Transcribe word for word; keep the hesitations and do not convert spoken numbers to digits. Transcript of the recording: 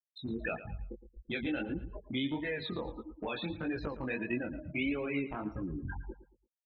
입니다. 여기는 미국의 수도 워싱턴에서 보내드리는 브이오에이 방송입니다.